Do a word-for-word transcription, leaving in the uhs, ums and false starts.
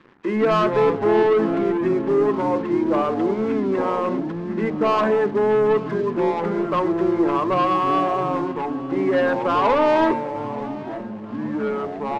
E a depois que pegou nove galinhas e carregou tudo que não tinha lá. E essa onça, e essa